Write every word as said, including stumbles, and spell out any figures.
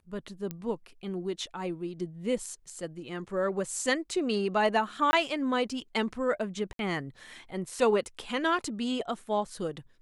"But the book in which I read this," said the emperor, "was sent to me by the high and mighty Emperor of Japan, and so it cannot be a falsehood.